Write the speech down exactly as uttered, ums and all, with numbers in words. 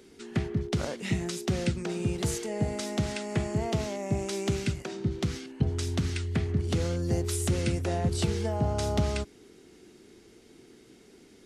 but hands beg me to stay. Your lips say that you love